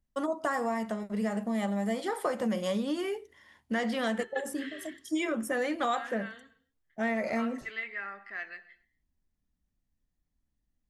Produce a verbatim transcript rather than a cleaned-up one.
Vou notar, eu, ai, tava brigada com ela, mas aí já foi também. Aí não adianta, é tão assim perceptível que você nem nota. Aham. É, é Nossa, muito. que legal, cara.